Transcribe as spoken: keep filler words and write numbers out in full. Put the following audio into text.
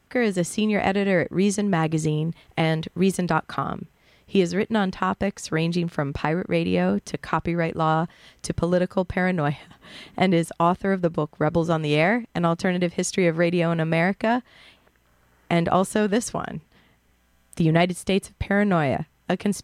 Becker is a senior editor at Reason Magazine and Reason dot com. He has written on topics ranging from pirate radio to copyright law to political paranoia, and is author of the book Rebels on the Air, An Alternative History of Radio in America, and also this one, The United States of Paranoia, a conspiracy